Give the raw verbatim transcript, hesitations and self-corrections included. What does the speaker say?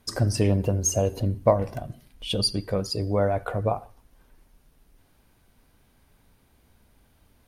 considered themselves important just because they wear a cravat.